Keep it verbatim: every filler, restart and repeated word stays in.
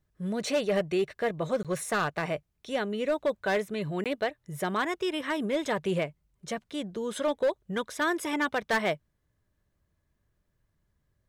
मुझे यह देख कर बहुत गुस्सा आता है कि अमीरों को कर्ज में होने पर ज़मानती रिहाई मिल जाती है, जबकि दूसरों को नुकसान सहना पड़ता है।